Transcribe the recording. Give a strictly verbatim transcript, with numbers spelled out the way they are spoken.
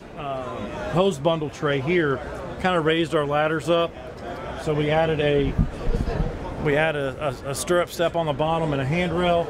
uh, hose bundle tray here kind of raised our ladders up. So we added a we had a, a, a stirrup step on the bottom and a handrail.